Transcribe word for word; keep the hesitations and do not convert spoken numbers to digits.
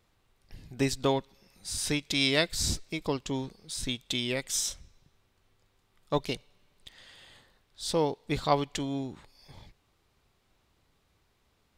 this dot ctx equal to ctx. Okay, so we have to